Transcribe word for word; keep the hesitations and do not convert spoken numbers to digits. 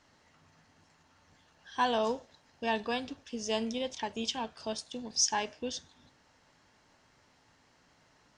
Hello, we are going to present you the traditional costume of Cyprus.